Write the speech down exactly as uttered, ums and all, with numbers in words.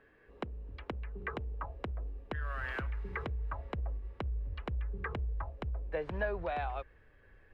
Here I am. There's nowhere I